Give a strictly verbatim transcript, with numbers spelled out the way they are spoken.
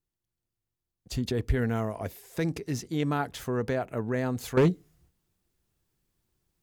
T J Perenara, I think, is earmarked for about a round three.